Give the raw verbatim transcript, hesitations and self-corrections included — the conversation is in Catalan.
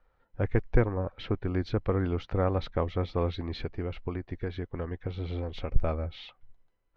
Aquest terme s'utilitza per il·lustrar les causes de les iniciatives polítiques i econòmiques desencertades.